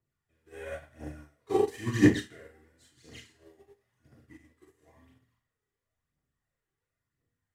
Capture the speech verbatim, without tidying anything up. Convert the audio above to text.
There uh, got beauty experiments which are still uh, being performed.